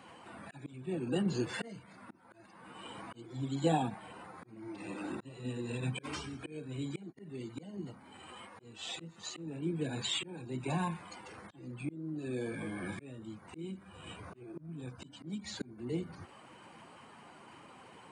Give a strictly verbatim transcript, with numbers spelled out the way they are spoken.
arriver aux mêmes effets. Il y a euh, la période de Hegel, de Hegel, c'est la libération à l'égard d'une euh, réalité où la technique semblait